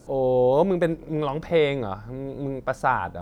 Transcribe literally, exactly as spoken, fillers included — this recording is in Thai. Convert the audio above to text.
โอ้มึงเป็นมึงร้องเพลงเหรอมึงประสาทเหรอ